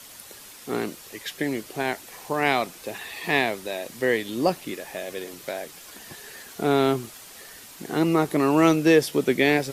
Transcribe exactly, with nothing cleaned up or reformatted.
I'm extremely proud to have that. Very lucky to have it, in fact. Uh, I'm not going to run this with the gas